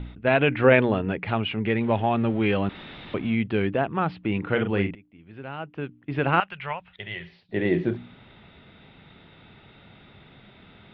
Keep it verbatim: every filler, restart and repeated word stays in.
that adrenaline that comes from getting behind the wheel and what you do, that must be incredibly addictive. Is it hard to, is it hard to drop? It is. It is. It's